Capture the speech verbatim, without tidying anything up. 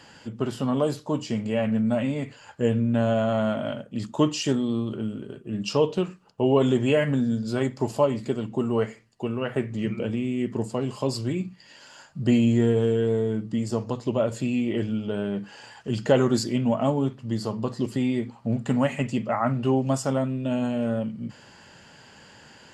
البيرسوناليزد كوتشنج يعني ان ايه، ان آه، الكوتش ال- ال- الشاطر هو اللي بيعمل زي بروفايل كده لكل واحد، كل واحد بيبقى مم. ليه بروفايل خاص بيه. بي بيظبط له بقى فيه ال- الكالوريز ان واوت، بيظبط له فيه. وممكن واحد يبقى عنده مثلا